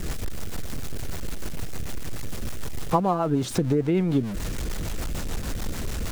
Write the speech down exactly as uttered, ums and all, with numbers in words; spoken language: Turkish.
Ama abi işte dediğim gibi